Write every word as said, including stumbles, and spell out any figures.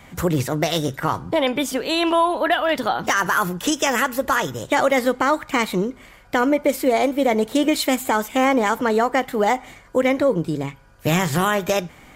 Pullis um die Ecke kommen. Ja, dann bist du Emo oder Ultra. Ja, aber auf dem Kickern haben sie beide. Ja, oder so Bauchtaschen. Damit bist du ja entweder eine Kegelschwester aus Herne auf Mallorca-Tour oder ein Drogendealer. Wer soll denn